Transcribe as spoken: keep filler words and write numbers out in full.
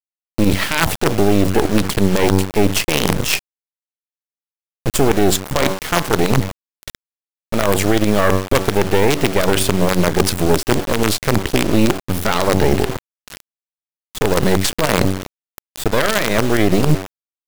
We have to believe that we can make a change. And so it is quite comforting when I was reading our book of the day to gather some more nuggets of wisdom and was completely validated. So let me explain. So there I am reading